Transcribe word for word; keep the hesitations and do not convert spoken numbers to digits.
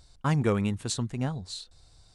I'm going in for something else.